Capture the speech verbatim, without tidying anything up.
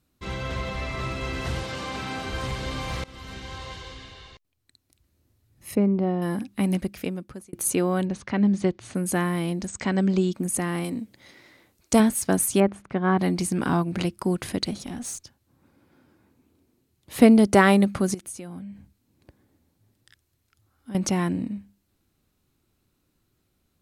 Finde eine bequeme Position. Das kann im Sitzen sein, das kann im Liegen sein. Das, was jetzt gerade in diesem Augenblick gut für dich ist. Finde deine Position. Und dann